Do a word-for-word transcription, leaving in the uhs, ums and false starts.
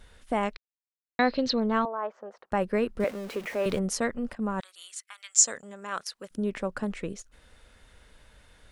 Fact: Americans were now licensed by Great Britain to trade in certain commodities and in certain amounts with neutral countries.